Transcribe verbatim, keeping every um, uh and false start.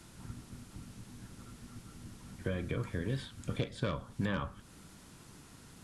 Drag, go, here it is. Okay, so now